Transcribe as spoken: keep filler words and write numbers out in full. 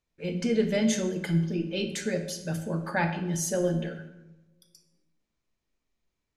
It did eventually complete eight trips before cracking a cylinder.